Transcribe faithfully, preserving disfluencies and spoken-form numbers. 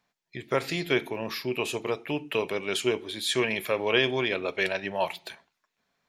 Il partito è conosciuto soprattutto per le sue posizioni favorevoli alla pena di morte.